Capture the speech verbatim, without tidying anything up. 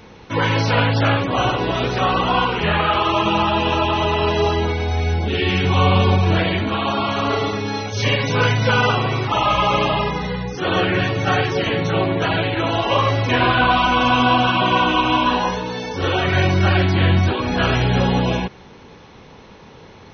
为山山万物照亮，以梦为马，青春正好，责任在肩中担勇将，责任在肩中担勇。